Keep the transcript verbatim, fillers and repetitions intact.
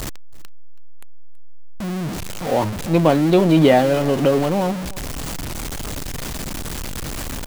Ủa, nhưng mà nếu như về là ngược đường mà đúng không?